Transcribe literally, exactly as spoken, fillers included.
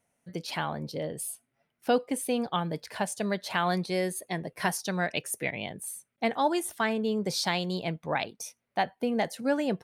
The challenges, focusing on the customer challenges and the customer experience, and always finding the shiny and bright, that thing that's really important